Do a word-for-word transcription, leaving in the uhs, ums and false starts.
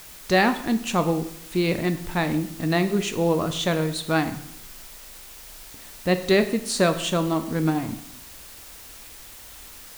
Doubt and trouble, fear and pain, and anguish all are shadows vain, that death itself shall not remain.